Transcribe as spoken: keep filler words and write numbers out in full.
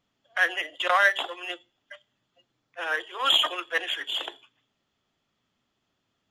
and enjoyed so many uh, useful benefits.